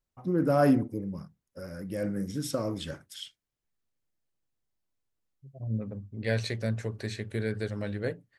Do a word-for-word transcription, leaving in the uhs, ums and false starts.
ve daha iyi bir konuma e, gelmenizi sağlayacaktır. Anladım. Gerçekten çok teşekkür ederim Ali Bey.